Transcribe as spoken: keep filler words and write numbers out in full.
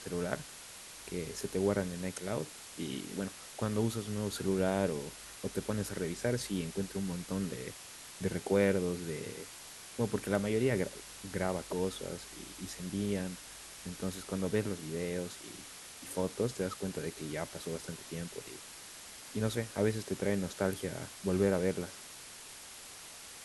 celular que se te guardan en iCloud. Y bueno, cuando usas un nuevo celular o, o te pones a revisar, sí encuentras un montón de, de recuerdos, de bueno, porque la mayoría gra graba cosas y, y se envían. Entonces cuando ves los videos y, y fotos te das cuenta de que ya pasó bastante tiempo y, y no sé, a veces te trae nostalgia volver a verlas.